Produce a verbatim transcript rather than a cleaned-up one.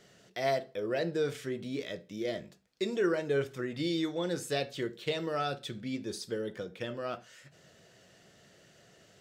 Add a render three D at the end. In the render three D, you want to set your camera to be the spherical camera.